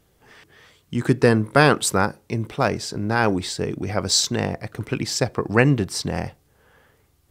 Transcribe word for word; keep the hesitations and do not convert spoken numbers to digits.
You could then bounce that in place, and now we see we have a snare, a completely separate rendered snare